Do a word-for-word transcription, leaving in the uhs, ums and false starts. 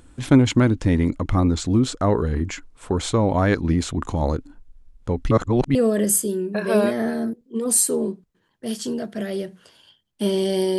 I finished meditating upon this loose outrage, for so I at least would call it. Pior, assim, bem na, no sul, pertinho da praia. É...